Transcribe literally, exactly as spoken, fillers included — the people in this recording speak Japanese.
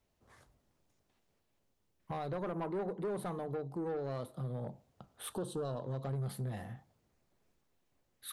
はい、だからまあ、りょう、りょうさんのご苦労は、あの、少しはわかりますね。